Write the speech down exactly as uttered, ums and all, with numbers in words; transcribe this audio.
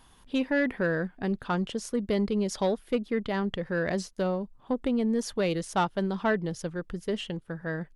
He heard her, unconsciously bending his whole figure down to her as though hoping in this way to soften the hardness of her position for her.